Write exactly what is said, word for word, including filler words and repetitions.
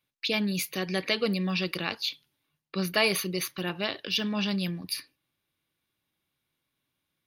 Pianista dlatego nie może grać, bo zdaje sobie sprawę, że może nie móc.